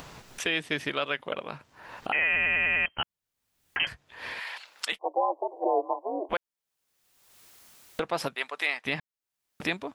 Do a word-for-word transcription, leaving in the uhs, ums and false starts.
Sí, sí, sí, lo recuerdo. Ah. ¿Otro pasatiempo tienes? ¿Tienes tiempo?